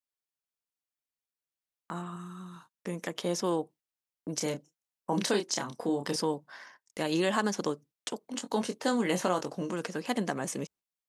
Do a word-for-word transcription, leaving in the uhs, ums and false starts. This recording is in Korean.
아 그러니까 계속 인제 멈춰 있지 않고 계속 내가 일을 하면서도 쪼끔 쪼끔씩 틈을 내서라도 공부를 계속 해야 된다는 말씀이